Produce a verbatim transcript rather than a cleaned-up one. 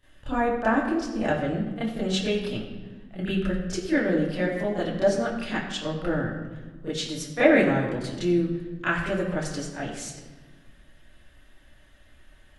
Pour it back into the oven and finish baking, and be particularly careful that it does not catch or burn, which it is very liable to do after the crust is iced.